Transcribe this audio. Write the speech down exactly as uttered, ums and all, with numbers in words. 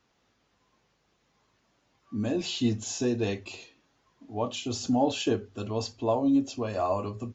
Melchizedek watched a small ship that was plowing its way out of the